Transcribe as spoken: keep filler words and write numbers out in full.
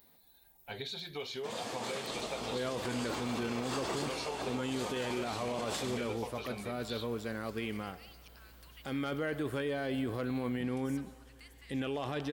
Aquesta situació afebleix l'estat ويغفر لكم ذنوبكم ومن يطع الله ورسوله فقد فاز فوزا عظيما. أما بعد فيا أيها المؤمنون إن الله